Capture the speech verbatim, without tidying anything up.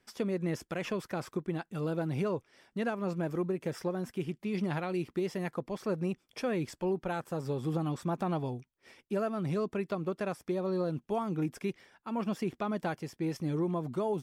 Hosťom je dnes prešovská skupina Eleven Hill. Nedávno sme v rubrike Slovenský hit týždňa hrali ich pieseň ako posledný, čo je ich spolupráca so Zuzanou Smatanovou. Eleven Hill pritom doteraz spievali len po anglicky a možno si ich pamätáte z piesne Room of Ghosts,